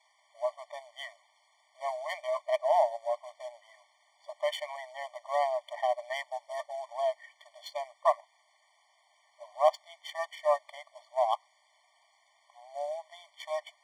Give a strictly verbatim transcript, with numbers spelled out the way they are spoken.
was within view. No window at all was within view, sufficiently near the ground to have enabled their own legs to descend from it. The rusty churchyard gate was locked. Moldy church